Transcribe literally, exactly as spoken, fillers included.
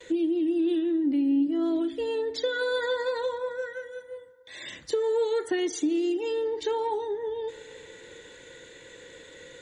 心里有一真，住在心中。